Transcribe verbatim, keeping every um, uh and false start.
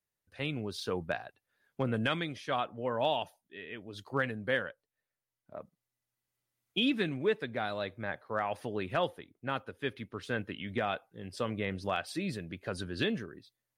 pain was so bad. When the numbing shot wore off, it was grin and bear it. Uh, even with a guy like Matt Corral fully healthy, not the fifty percent that you got in some games last season because of his injuries,